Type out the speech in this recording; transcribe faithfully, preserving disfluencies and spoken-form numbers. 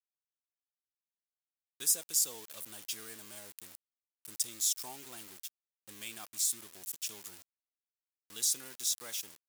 This episode of Nigerian American contains strong language and may not be suitable for children. Listener discretion